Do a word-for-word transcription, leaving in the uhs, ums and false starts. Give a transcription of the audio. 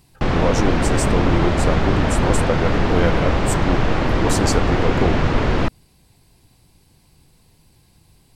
Považujem cestovný ruch za budúcnosť, tak ako to je v Rakúsku osemdesiatych rokov.